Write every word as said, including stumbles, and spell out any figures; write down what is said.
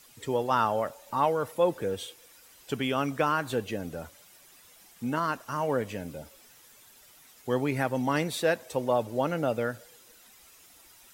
to allow our, our focus to be on God's agenda, not our agenda, where we have a mindset to love one another